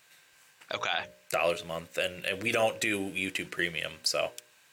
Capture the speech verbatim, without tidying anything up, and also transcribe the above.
Okay. Dollars a month, and, and we don't do YouTube Premium, so.